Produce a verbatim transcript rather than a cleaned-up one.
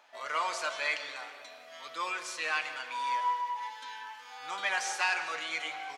O rosa bella, o dolce anima mia, non me lasciar morire in